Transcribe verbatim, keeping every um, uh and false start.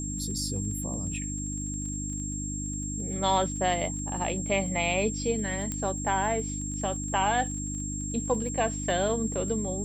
Não sei se você ouviu falar já. Nossa, a internet, né, só tá, só tá em publicação, todo mundo